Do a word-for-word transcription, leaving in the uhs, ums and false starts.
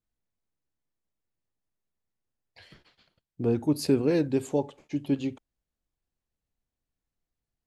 Bah écoute, c'est vrai, des fois que tu te dis